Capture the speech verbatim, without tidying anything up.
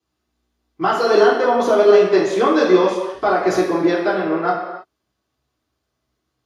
Más adelante vamos a ver la intención de Dios para que se conviertan en una